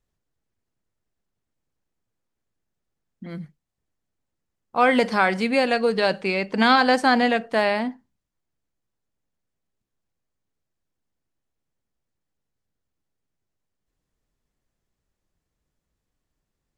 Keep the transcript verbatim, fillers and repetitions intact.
हम्म। और लेथार्जी भी अलग हो जाती है, इतना आलस आने लगता है।